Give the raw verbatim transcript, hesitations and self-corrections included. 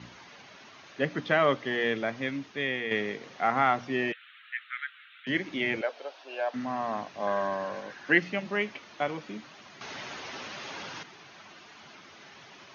Ya he escuchado que la gente, ajá, sí, empieza a reconstruir y el otro se llama ah, Prison Break, algo así.